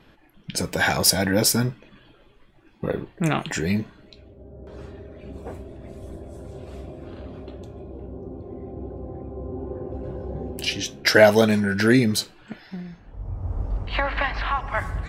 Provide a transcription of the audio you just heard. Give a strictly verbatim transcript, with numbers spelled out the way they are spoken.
Is that the house address then? Or no. Dream? She's traveling in her dreams. Mm-hmm. Your friend's Hopper.